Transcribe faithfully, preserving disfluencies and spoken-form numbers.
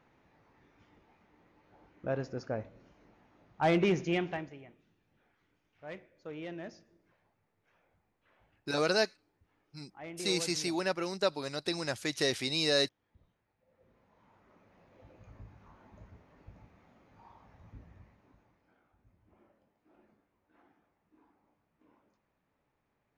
Where is this guy? I N D is G M times E N, right? So E N is. La verdad, sí, sí, sí, buena pregunta porque no tengo una fecha definida.